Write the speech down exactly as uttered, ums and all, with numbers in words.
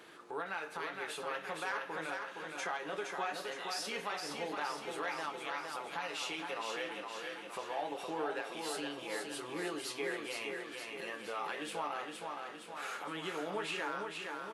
We're running out of time here, so when I come back, we're going to try another quest and see if I can hold out, because right now I'm kind of shaking already from all the horror that we've seen here. It's a really scary game, and uh, I just want to, I'm going to give it one more shot.